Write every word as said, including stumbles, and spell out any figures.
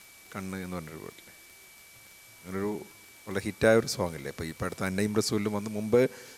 കണ്ണ് എന്ന് പറഞ്ഞൊരു പാട്ടില്ലേ, അങ്ങനൊരു വളരെ ഹിറ്റായ ഒരു സോങ് അല്ലേ. അപ്പോൾ ഈ അടുത്ത അന്നയും റസൂലിലും വന്ന് മുമ്പ്